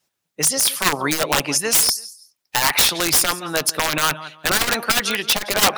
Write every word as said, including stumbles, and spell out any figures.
is this for real? Like, is this actually something that's going on? And I would encourage you to check it out.